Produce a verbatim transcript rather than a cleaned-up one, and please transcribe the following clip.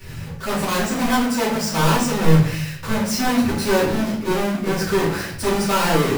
Konference, der har vi to besvarelser med kompetensinspektør i N S K, som besvarer